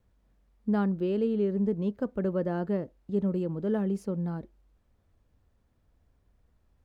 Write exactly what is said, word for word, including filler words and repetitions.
நான் வேலையிலிருந்து நீக்கப்படுவதாக என்னுடைய முதலாளி சொன்னார்.